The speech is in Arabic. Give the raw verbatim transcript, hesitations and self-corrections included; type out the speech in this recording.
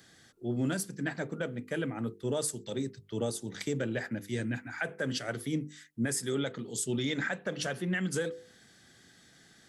وبمناسبة ان احنا كنا بنتكلم عن التراث وطريقة التراث والخيبة اللي احنا فيها، ان احنا حتى مش عارفين، الناس اللي يقول لك الاصوليين حتى مش عارفين نعمل زي